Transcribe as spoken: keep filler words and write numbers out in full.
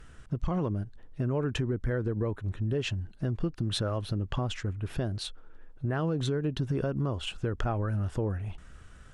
The Parliament, in order to repair their broken condition and put themselves in a posture of defense, now exerted to the utmost their power and authority.